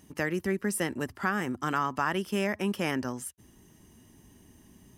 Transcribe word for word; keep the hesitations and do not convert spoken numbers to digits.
thirty-three percent with Prime on all body care and candles.